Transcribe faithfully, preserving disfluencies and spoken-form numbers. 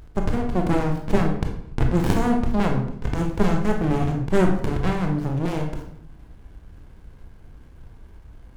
The plexiglass jumped. With sharp smoke, I saw heavily and broke the arms and legs.